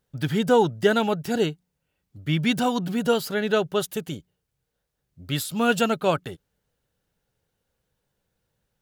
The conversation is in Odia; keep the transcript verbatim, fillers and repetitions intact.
ଉଦ୍ଭିଦ ଉଦ୍ୟାନ ମଧ୍ୟରେ ବିବିଧ ଉଦ୍ଭିଦ ଶ୍ରେଣୀର ଉପସ୍ଥିତି ବିସ୍ମୟଜନକ ଅଟେ।